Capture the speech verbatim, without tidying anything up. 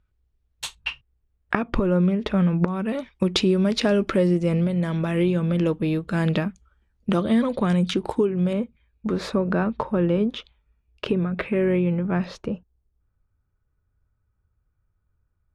Apollo Milton Obote otiyo macalo president me namba aryo me lobo Uganda dok en okwano i cukul me Busoga College ki Makerere University.